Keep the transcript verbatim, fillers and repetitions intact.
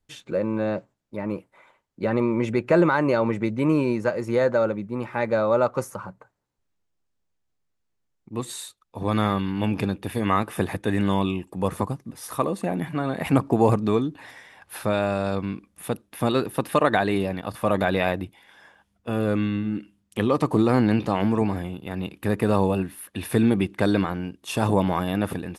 لان يعني يعني مش بيتكلم عني او مش بيديني ز- زيادة ولا بيديني حاجة ولا قصة حتى. بص، هو انا ممكن اتفق معاك في الحته دي ان هو الكبار فقط، بس خلاص يعني احنا احنا الكبار دول. ف... فت... فل- فاتفرج عليه، يعني اتفرج عليه عادي. أم... اللقطه كلها ان انت عمره ما هي يعني كده كده هو الف... الفيلم بيتكلم عن شهوه معينه في الانسان.